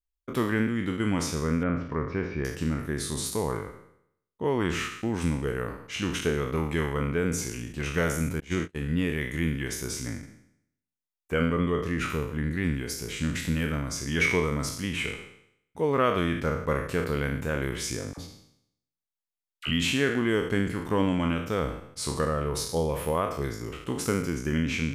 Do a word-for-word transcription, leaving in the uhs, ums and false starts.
То grindų įdubimuose vandens procesija akimirkai sustojo, kol iš užnugario šliūkštėjo daugiau vandens ir lyg išgąsdinta žiurkė nėrė grindjuostės link. Ten vanduo tryško aplink grindjuostę, šniukštinėdamas ir ieškodamas plyšio, kol rado jį tarp parketo lentelių ir sienos. Plyšyje gulėjo penkių kronų moneta su karaliaus Olafo atvaizdu ir tūkstantis devyni šimtai